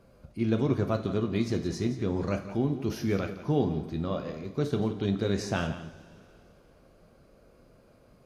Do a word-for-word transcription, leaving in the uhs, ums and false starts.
Il lavoro che ha fatto Veronesi, ad esempio, è un racconto sui racconti, no? E questo è molto interessante.